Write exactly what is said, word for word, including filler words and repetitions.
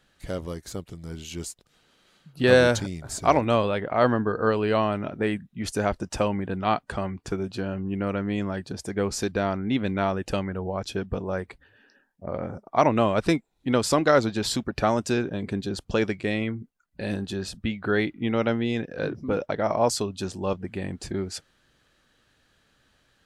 have like something that is just yeah routine, so. I don't know, like I remember early on they used to have to tell me to not come to the gym, you know what I mean, like just to go sit down, and even now they tell me to watch it, but like uh I don't know, I think, you know, some guys are just super talented and can just play the game and just be great, you know what I mean, mm-hmm. but like I also just love the game too, so.